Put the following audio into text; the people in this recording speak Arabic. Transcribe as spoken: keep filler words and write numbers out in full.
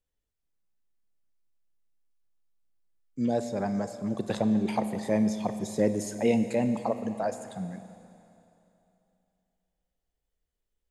مثلا مثلا ممكن تخمن الحرف الخامس، الحرف السادس، ايا كان الحرف اللي انت عايز تخمنه.